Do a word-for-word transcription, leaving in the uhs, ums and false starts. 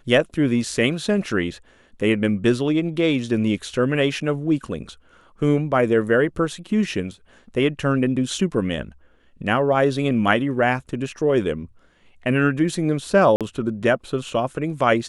Yet through these same centuries they had been busily engaged in the extermination of weaklings, whom by their very persecutions they had turned into supermen, now rising in mighty wrath to destroy them, and introducing themselves to the depths of softening vice